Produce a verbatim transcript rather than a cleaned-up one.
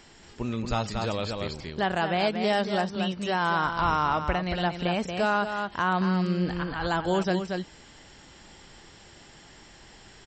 uns altres a l'estiu. Les revetlles, les nits a prenent la fresca, a l'agost,